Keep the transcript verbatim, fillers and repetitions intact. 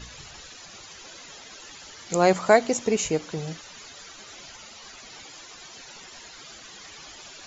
Лайфхаки с прищепками.